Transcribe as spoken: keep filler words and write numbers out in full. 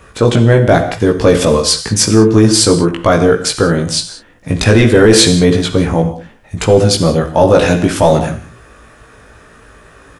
Filton ran back to their playfellows, considerably sobered by their experience, and Teddy very soon made his way home and told his mother all that had befallen him.